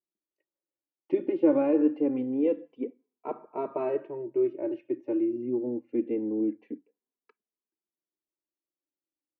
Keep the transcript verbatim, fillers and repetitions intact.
Typischerweise terminiert die Abarbeitung durch eine Spezialisierung für den Nulltyp.